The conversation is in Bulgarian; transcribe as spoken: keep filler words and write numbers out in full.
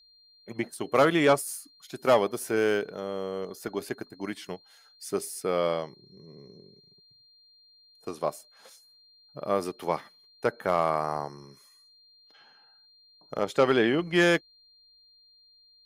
Ми се оправили и аз ще трябва да се а, съглася категорично с, а, с вас а, за това. Така. Щабеле Юге.